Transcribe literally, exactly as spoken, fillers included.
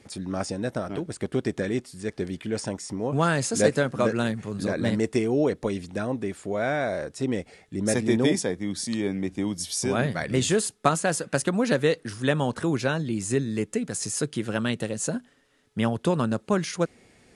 tu le mentionnais tantôt, ouais. parce que toi, tu es allé, tu disais que tu as vécu là cinq six mois. Oui, ça, c'était un problème le, pour nous la, autres. La mais... météo n'est pas évidente des fois, euh, tu sais, mais les Madelino... Cet été, ça a été aussi une météo difficile. Ouais, ben, mais les... juste, pensez à ça. Parce que moi, j'avais, je voulais montrer aux gens les îles l'été, parce que c'est ça qui est vraiment intéressant. Mais on tourne, on n'a pas le choix.